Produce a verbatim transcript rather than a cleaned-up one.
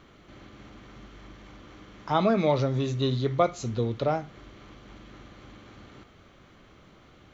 а мы можем везде ебаться до утра